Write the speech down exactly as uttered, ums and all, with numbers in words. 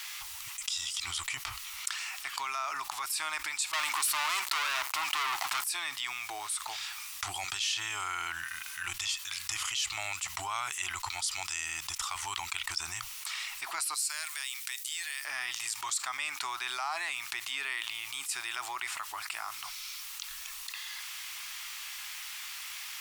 chi, chi nous occupe. Ecco, la, l'occupazione principale in questo momento è appunto l'occupazione di un bosco. Pour empêcher euh, le, dé- le défrichement du bois et le commencement des, des travaux dans quelques années. E questo serve a impedire eh, il disboscamento dell'area e impedire l'inizio dei lavori fra qualche anno.